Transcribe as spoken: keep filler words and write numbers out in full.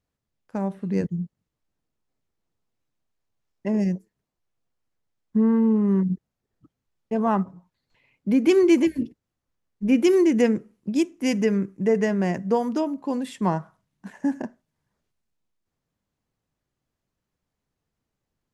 Carrefour ya da. Evet. Hmm, devam. Didim didim didim didim git dedim dedeme domdom konuşma.